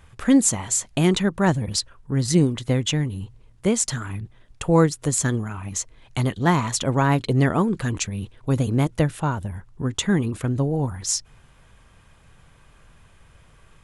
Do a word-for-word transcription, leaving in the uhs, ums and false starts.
Princess and her brothers resumed their journey, this time towards the sunrise, and at last arrived in their own country, where they met their father, returning from the wars.